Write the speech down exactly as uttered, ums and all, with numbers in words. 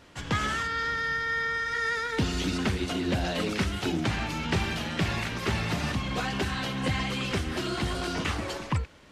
She's crazy like a fool.